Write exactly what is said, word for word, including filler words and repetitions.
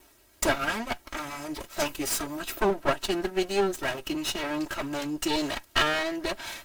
done, and thank you so much for watching the videos, liking, sharing, commenting, and